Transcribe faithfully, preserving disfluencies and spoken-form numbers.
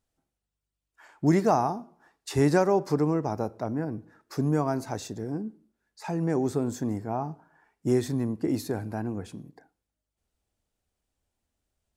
우리가 제자로 부름을 받았다면 분명한 사실은 삶의 우선순위가 예수님께 있어야 한다는 것입니다.